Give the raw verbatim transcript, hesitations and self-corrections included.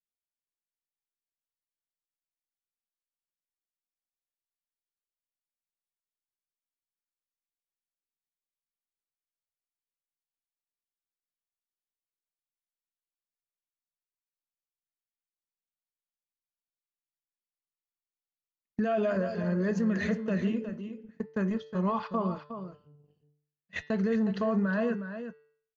لا لا لا، لازم الحتة دي الحتة دي بصراحة محتاج، لازم تقعد معايا